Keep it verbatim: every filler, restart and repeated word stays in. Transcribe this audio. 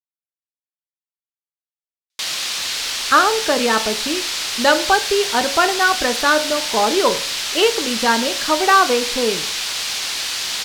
આમ કર્યા પછી દંપતી અર્પણના પ્રસાદનો કોળિયો એકબીજાને ખવડાવે છે.